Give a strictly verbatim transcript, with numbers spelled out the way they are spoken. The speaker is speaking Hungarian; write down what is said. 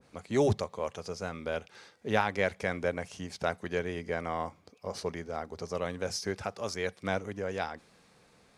jót akartat az ember. Jágerkendernek hívták ugye régen a, a szolidágot, az aranyveszőt, hát azért, mert ugye a jág